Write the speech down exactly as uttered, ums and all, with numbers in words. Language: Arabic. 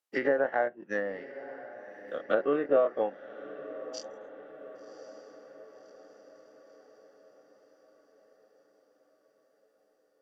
ঠিক আছে حد ازاي طب ما تقولي كده رقم